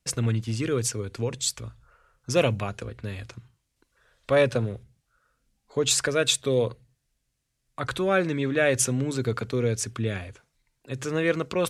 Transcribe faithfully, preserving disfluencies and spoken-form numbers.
монетизировать свое творчество, зарабатывать на этом. Поэтому хочется сказать, что актуальным является музыка, которая цепляет. Это, наверное, просто